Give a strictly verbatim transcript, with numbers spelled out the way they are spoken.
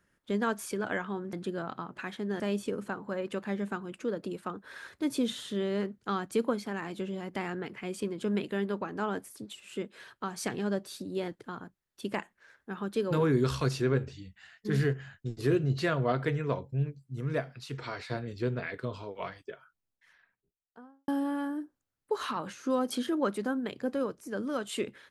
人到齐了，然后我们等这个呃爬山的在一起返回，就开始返回住的地方。那其实啊、呃，结果下来就是大家蛮开心的，就每个人都管到了自己就是啊、呃、想要的体验啊、呃、体感。然后这个我那我有一个好奇的问题，就嗯。是你觉得你这样玩跟你老公，你们俩去爬山，你觉得哪个更好玩一点？呃，不好说。其实我觉得每个都有自己的乐趣。